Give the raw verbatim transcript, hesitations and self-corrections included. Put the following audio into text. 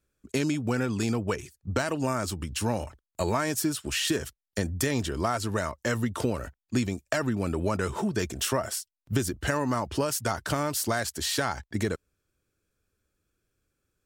Emmy winner Lena Waithe. Battle lines will be drawn, alliances will shift, and danger lies around every corner, leaving everyone to wonder who they can trust. Visit ParamountPlus.com slash The Chi to get a